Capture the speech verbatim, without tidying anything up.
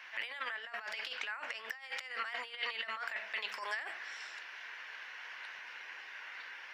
அப்படியே நம்ம நல்லா வதக்கிக்கலாம். வெங்காயத்தை இது மாதிரி நீள நீளமாக கட் பண்ணிக்கோங்க.